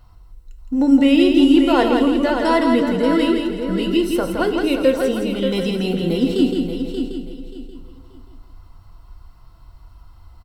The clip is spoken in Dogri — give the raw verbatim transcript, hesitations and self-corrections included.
मुंबई गी बालीवुड दा घर मिथदे होई मिगी सफल थिएटर सीन मिलने दी मेद नेईं ही।